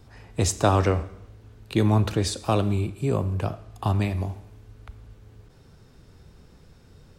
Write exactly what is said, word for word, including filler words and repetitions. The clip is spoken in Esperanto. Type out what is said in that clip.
estaĵo, kiu montris al mi iom da amemo.